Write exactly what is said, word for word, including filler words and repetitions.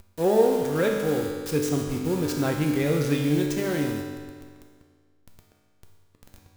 "Oh, dreadful," said some people. "Miss Nightingale is a Unitarian."